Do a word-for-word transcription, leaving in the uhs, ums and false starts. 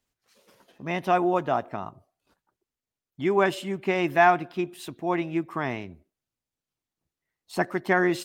from anti war dot com. U S U K vow to keep supporting Ukraine. Secretary of